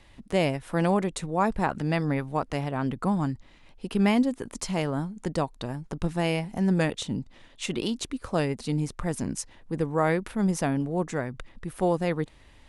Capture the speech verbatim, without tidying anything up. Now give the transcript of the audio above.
There, for in order to wipe out the memory of what they had undergone, he commanded that the tailor, the doctor, the purveyor, and the merchant should each be clothed in his presence with a robe from his own wardrobe before they returned.